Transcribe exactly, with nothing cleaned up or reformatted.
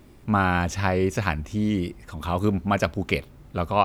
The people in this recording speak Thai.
มาใช้สถานที่ของเขาคือมาจากภูเก็ตแล้วก็